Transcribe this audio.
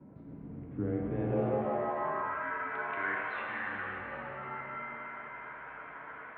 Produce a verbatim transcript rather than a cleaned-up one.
Drag that up.